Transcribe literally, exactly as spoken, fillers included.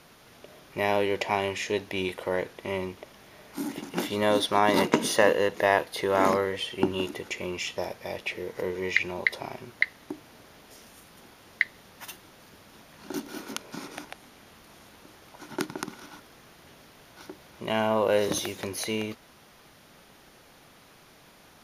Now your time should be correct, and if you notice mine, it set it back two hours. You need to change that back to your original time. Now, as you can see,